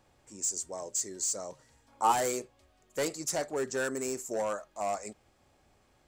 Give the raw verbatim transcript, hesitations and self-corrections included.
piece as well too. So I thank you, Techwear Germany, for uh,